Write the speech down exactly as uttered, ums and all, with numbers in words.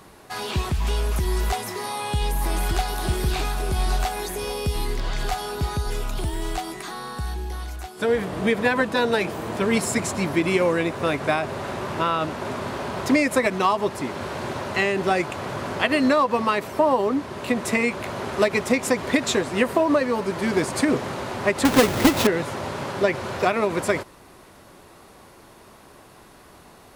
So we've, we've never done like three sixty video or anything like that. Um, to me it's like a novelty. And like, I didn't know, but my phone can take, like it takes like pictures. Your phone might be able to do this too. I took like pictures, like, I don't know if it's like